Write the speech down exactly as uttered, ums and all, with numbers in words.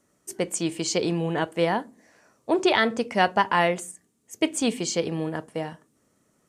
spezifische Immunabwehr und die Antikörper als spezifische Immunabwehr.